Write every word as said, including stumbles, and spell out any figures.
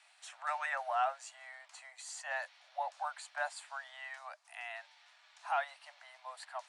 It really allows you to set what works best for you and how you can be most comfortable.